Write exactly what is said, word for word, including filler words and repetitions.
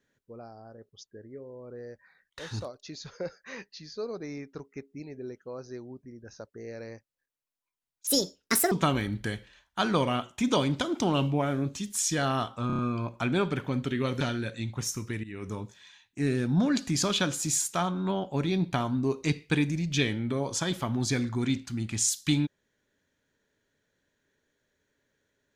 Polare, posteriore, non so, ci, so- ci sono dei trucchettini, delle cose utili da sapere. Sì, Assolutamente. Allora, ti do intanto una buona notizia, eh, almeno per quanto riguarda il- in questo periodo. Eh, molti social si stanno orientando e prediligendo, sai, i famosi algoritmi che spingono